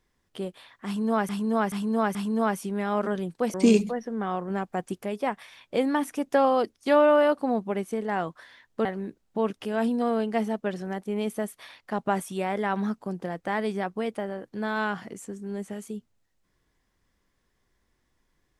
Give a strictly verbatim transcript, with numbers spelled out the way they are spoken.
que, ay no, ay no, ay no, ay no, así me ahorro el impuesto, un Sí, impuesto me ahorro una plática y ya. Es más que todo, yo lo veo como por ese lado, por- porque, ay no, venga, esa persona tiene esas capacidades, la vamos a contratar, ella puede, ta, ta, no, eso no es así.